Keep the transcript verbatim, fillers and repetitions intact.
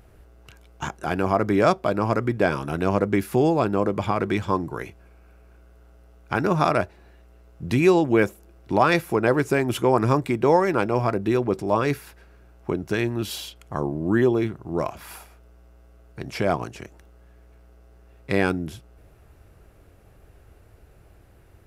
I, I know how to be up. I know how to be down. I know how to be full. I know how to be hungry. I know how to deal with life when everything's going hunky-dory, and I know how to deal with life when things are really rough and challenging. And